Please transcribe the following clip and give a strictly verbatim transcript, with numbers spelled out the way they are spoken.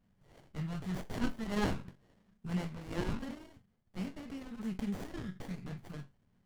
and they'll just tough it out when in reality they may be able to consider treatment for